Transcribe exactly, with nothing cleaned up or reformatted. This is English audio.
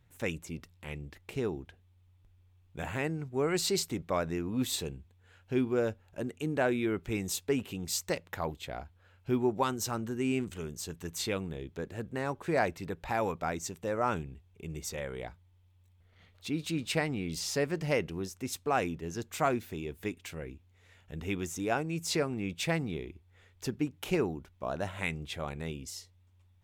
fated and killed. The Han were assisted by the Usun, who were an Indo-European speaking steppe culture who were once under the influence of the Xiongnu but had now created a power base of their own in this area. Zhiji Chanyu's severed head was displayed as a trophy of victory, and he was the only Xiongnu Chanyu to be killed by the Han Chinese.